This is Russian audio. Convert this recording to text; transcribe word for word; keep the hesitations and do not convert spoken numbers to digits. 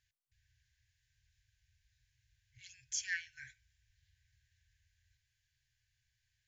Лентяево.